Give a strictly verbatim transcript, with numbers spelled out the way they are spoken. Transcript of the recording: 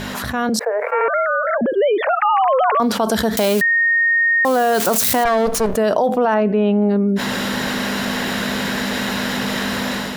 Afghaanse handvatten gegeven. Dat geld, de opleiding.